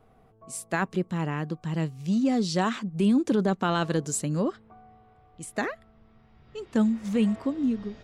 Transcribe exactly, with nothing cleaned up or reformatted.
Está preparado para viajar dentro da palavra do Senhor? Está? Então vem comigo!